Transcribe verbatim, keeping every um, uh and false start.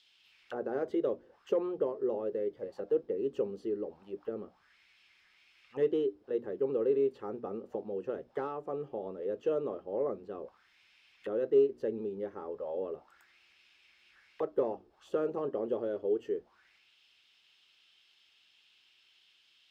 但係大家知道，中國內地其實都幾重視農業㗎嘛。呢啲你提供到呢啲產品服務出嚟，加分項嚟嘅，將來可能就有一啲正面嘅效果㗎啦。不過商湯講咗佢嘅好處，